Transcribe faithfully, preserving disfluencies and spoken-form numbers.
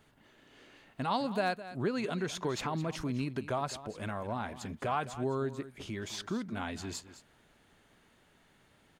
And all of that really underscores how much we need the gospel in our lives. And God's word here scrutinizes